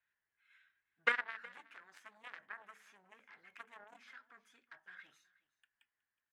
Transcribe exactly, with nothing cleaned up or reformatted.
Bernard Leduc a enseigné la bande dessinée à l'Académie Charpentier à Paris.